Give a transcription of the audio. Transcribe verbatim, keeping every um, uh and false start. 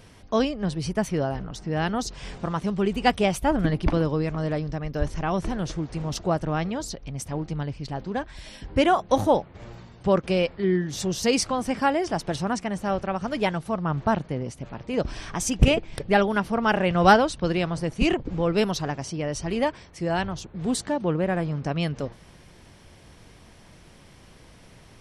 Hoy nos visita Ciudadanos. Ciudadanos, formación política que ha estado en el equipo de gobierno del Ayuntamiento de Zaragoza en los últimos cuatro años, en esta última legislatura. Pero, ojo, porque sus seis concejales, las personas que han estado trabajando, ya no forman parte de este partido. Así que, de alguna forma, renovados, podríamos decir, volvemos a la casilla de salida. Ciudadanos busca volver al Ayuntamiento.